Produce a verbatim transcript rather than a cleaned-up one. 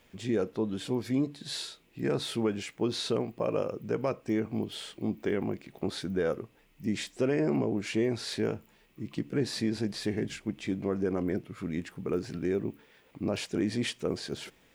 dia a todos os ouvintes e à sua disposição para debatermos um tema que considero de extrema urgência e que precisa de ser rediscutido no ordenamento jurídico brasileiro nas três instâncias.